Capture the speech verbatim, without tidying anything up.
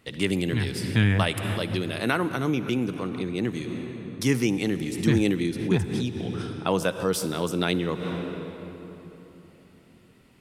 at giving interviews, yeah. Yeah, yeah. like like doing that. And I don't I don't mean being the one giving interview, giving interviews, doing yeah. interviews with people. I was that person. I was a nine-year-old.